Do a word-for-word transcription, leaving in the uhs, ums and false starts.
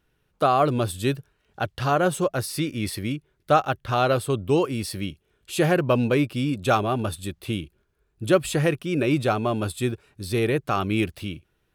تاڑ مسجد اٹھارہ سو اسی عیسوی تا اٹھارہ سو دو عیسوی شہر بمبئی کی جامع مسجد تھی جب شہر کی نئی جامع مسجد زیر تعمیر تھی.